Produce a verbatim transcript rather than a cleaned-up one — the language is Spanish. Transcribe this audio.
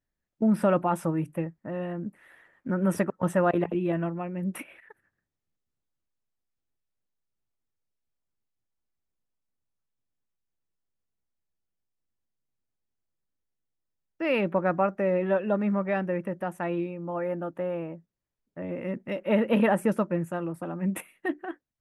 un solo paso, ¿viste? Eh, no, no sé cómo se bailaría normalmente. Sí, porque aparte lo, lo mismo que antes, ¿viste? Estás ahí moviéndote. eh, eh, es, es gracioso pensarlo solamente.